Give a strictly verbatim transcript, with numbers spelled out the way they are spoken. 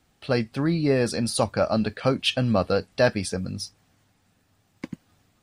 Played three years in soccer under coach and mother Debbie Simmons.